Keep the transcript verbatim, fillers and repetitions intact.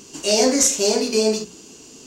and this handy dandy